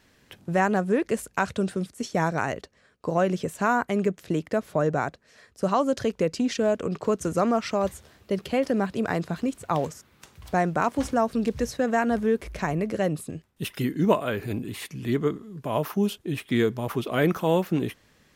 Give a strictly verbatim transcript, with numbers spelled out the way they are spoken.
Werner Wülk ist achtundfünfzig Jahre alt. Gräuliches Haar, ein gepflegter Vollbart. Zu Hause trägt er T-Shirt und kurze Sommershorts, denn Kälte macht ihm einfach nichts aus. Beim Barfußlaufen gibt es für Werner Wülk keine Grenzen. Ich gehe überall hin. Ich lebe barfuß, ich gehe barfuß einkaufen. Ich